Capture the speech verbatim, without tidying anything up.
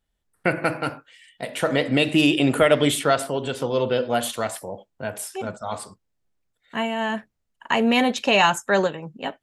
Make the incredibly stressful just a little bit less stressful. That's yeah. that's awesome. I uh I manage chaos for a living. Yep.